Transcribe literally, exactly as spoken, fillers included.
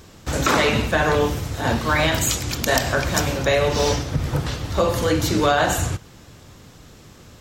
State and federal uh, grants that are coming available, hopefully to us.